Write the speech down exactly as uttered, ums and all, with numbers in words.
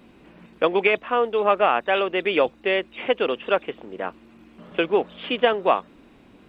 영국의 파운드화가 달러 대비 역대 최저로 추락했습니다. 결국 시장과